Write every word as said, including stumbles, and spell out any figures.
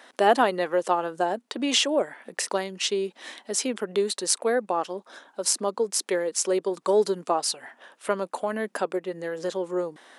"That I never thought of that, to be sure," exclaimed she, as he produced a square bottle of smuggled spirits labelled Golden Wasser from a corner cupboard in their little room.